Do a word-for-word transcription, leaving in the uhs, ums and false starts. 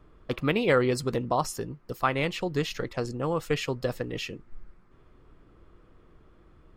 Like many areas within Boston, the financial district has no official definition.